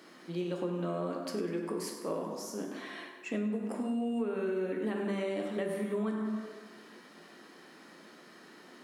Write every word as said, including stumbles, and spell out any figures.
L'île Renotte, le Cosports. J'aime beaucoup euh, la mer, la vue loin,